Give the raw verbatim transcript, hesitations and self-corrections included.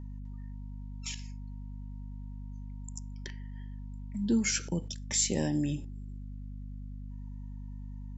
Душ от Xiaomi.